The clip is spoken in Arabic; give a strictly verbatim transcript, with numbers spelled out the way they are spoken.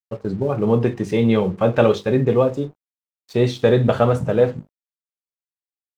أسبوع لمدة تسعين يوم، فأنت لو اشتريت دلوقتي اشتريت بخمس آلاف